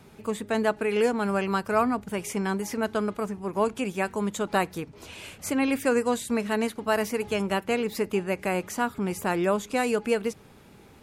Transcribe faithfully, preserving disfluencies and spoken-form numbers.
είκοσι πέντε Απριλίου, Εμμανουέλ Μακρόν, όπου θα έχει συνάντηση με τον Πρωθυπουργό Κυριάκο Μητσοτάκη. Συνελήφθη ο οδηγός της μηχανής που παρέσυρε και εγκατέλειψε τη δεκαεξάχρονη στα Λιώσια, η οποία βρίσκεται